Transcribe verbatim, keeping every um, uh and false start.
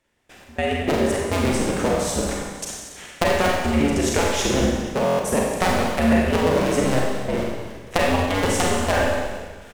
May visit use of the cross. They don't need distraction and thoughts that and then Lord is in the